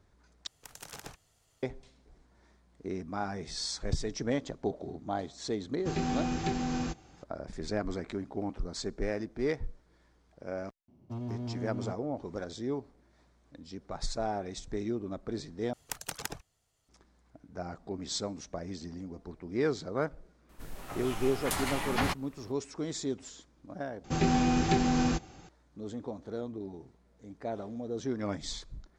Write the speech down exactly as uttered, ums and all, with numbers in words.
E mais recentemente, há pouco mais de seis meses, né, fizemos aqui o encontro da C P L P, uh, tivemos a honra, o Brasil, de passar esse período na presidência da Comissão dos Países de Língua Portuguesa, né? Eu vejo aqui, naturalmente, muitos rostos conhecidos, não é? Nos encontrando em cada uma das reuniões.